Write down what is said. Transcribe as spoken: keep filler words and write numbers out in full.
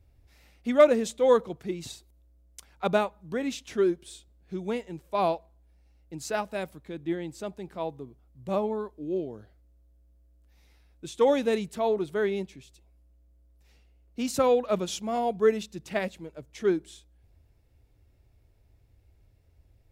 He wrote a historical piece about British troops who went and fought in South Africa during something called the Boer War. The story that he told is very interesting. He told of a small British detachment of troops